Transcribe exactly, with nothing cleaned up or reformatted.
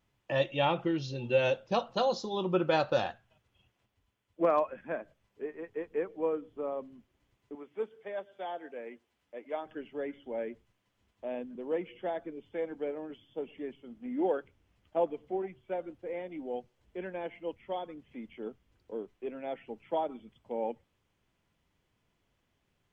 at Yonkers, and uh, tell tell us a little bit about that. Well, it, it, it was um, it was this past Saturday at Yonkers Raceway, and the racetrack in the Standardbred Owners Association of New York held the forty-seventh annual International Trotting Feature, or International Trot as it's called.